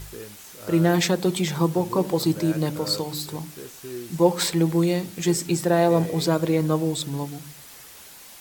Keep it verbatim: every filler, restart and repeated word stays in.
Prináša totiž hlboko pozitívne posolstvo. Boh sľubuje, že s Izraelom uzavrie novú zmluvu.